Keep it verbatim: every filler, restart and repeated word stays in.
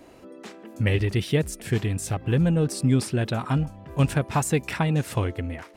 Melde dich jetzt für den Subliminals Newsletter an und verpasse keine Folge mehr.